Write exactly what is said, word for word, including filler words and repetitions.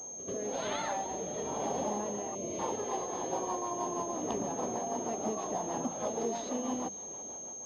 Thursday, Friday, Saturday,